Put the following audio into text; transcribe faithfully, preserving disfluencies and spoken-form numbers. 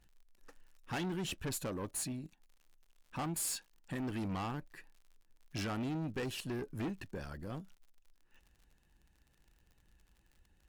Heinrich Pestalozzi, Hans-Henry Mark, Janine Bächle-Wildberger,